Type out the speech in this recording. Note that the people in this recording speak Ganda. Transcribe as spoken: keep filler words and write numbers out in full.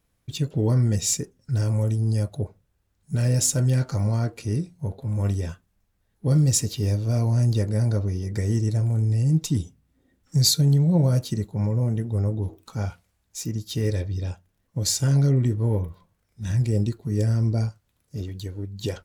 Kuki ku wammese n'amulinnyako n'ayasamya akamwa ke okumulya. Wammese kye yava awanjaga nga bwe yeegayirira munne nti, nsonyiwa waakiri ku mulundi guno gwokka sirikyerabira, osanga luli bwolwo nange ndikuyamba eyo gye bujja.